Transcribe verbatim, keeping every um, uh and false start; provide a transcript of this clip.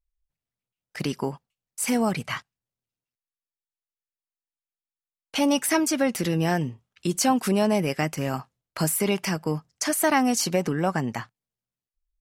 그리고 세월이다. 패닉 삼 집을 들으면 이천구 년의 내가 되어 버스를 타고 첫사랑의 집에 놀러 간다.